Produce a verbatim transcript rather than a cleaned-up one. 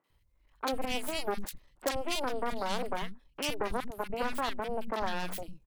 ਅੰਗਰੇਜ਼ੀ ਵਿੱਚ ਚੰਗੇ ਨੰਬਰ ਲੈਣ ਦਾ ਇਹ ਬਹੁਤ ਵਧੀਆ ਸਾਧਨ ਨਿਕਲ ਆਇਆ ਸੀ।